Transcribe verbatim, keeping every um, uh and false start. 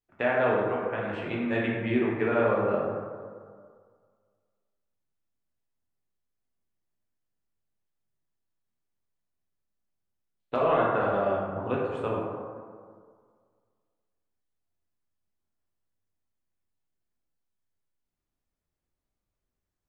تعلى وتروح ناشئين نادي كبير وكده ولا؟ طبعا انت ما غلطتش طبعا.